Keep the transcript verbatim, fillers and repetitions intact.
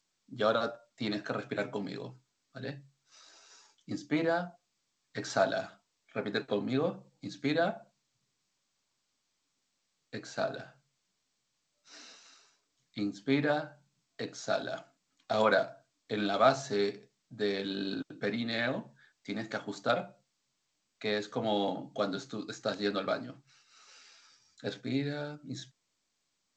Y ahora tienes que respirar conmigo, ¿vale? Inspira, exhala. Repite conmigo. Inspira, exhala. Inspira, exhala. Ahora, en la base del perineo tienes que ajustar, que es como cuando estás yendo al baño. Respira, inspira.